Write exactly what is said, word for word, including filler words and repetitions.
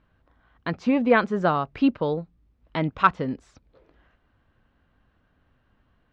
And two of the answers are people and patents.